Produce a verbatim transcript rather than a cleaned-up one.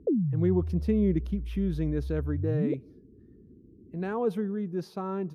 And we will continue to keep choosing this every day. And now as we read this sign